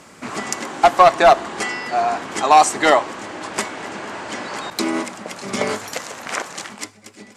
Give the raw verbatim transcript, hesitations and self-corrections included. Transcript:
I fucked up. Uh, I lost the girl.